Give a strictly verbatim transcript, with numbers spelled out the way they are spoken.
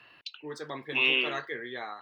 กูจะบำเพ็ญทุกขกิริยา